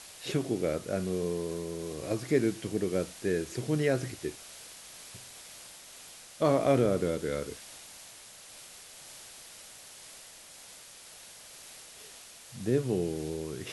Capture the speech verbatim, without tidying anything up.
書庫が、あの、預けるところがあって、そこに預けて、あ、あるあるあるある。でも、